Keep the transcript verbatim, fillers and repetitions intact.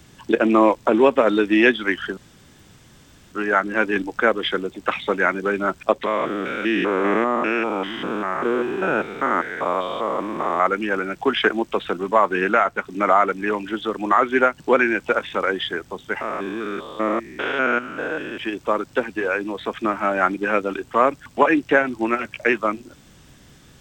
لأنه الوضع الذي يجري في يعني هذه المكابشة التي تحصل يعني بين الطرفين العالمية، لأن كل شيء متصل ببعضه. لا أعتقد أن العالم اليوم جزر منعزلة ولن يتأثر أي شيء. تصريح في إطار التهدئة إن وصفناها يعني بهذا الإطار، وإن كان هناك أيضا